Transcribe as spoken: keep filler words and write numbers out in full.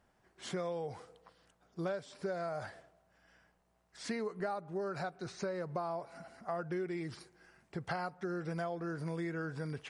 So let's uh, see what God's Word have to say about our duties to pastors and elders and leaders in the church.